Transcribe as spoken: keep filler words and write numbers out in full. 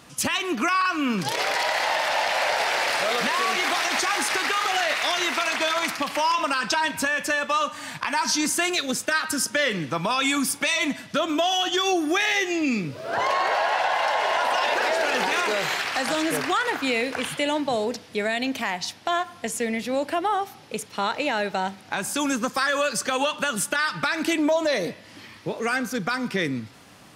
Ten grand! Now you've got the chance to double it. All you've got to do is perform on our giant turntable, and as you sing, it will start to spin. The more you spin, the more you win! As long as one of you is still on board, you're earning cash. But as soon as you all come off, it's party over. As soon as the fireworks go up, they'll start banking money. What rhymes with banking?